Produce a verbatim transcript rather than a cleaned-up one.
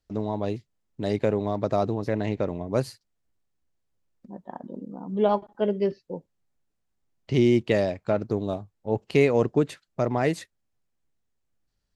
दूंगा भाई। नहीं करूंगा, बता दूं उसे, नहीं करूंगा बस। बता दूंगा, ब्लॉक कर दे उसको। ठीक है, कर दूंगा। ओके, और कुछ फरमाइश?